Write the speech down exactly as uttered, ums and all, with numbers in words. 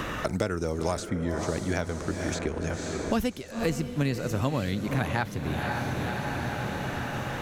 Gotten better though over the last few years, right? You have improved your skills, yeah. Well, I think as, when you're as a homeowner, you kind of have to be.